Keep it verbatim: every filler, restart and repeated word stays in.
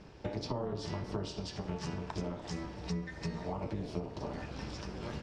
Guitar is my first instrument, and uh, I want to be a fiddle player.